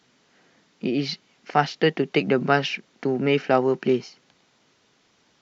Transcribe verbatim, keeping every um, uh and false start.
it is faster to take the bus to Mayflower Place